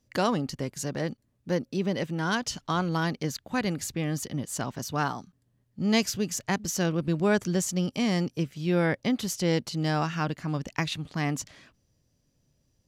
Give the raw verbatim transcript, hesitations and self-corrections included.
going to the exhibit, but even if not, online is quite an experience in itself as well. Next week's episode will be worth listening in if you're interested to know how to come up with action plans